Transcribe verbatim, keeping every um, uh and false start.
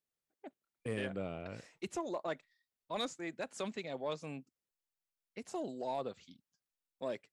And yeah. uh, it's a lot. Like honestly, that's something I wasn't. It's a lot of heat. Like